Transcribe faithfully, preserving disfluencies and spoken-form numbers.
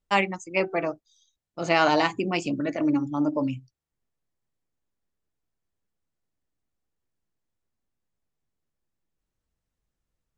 y no sé qué, pero, o sea, da lástima y siempre le terminamos dando comida.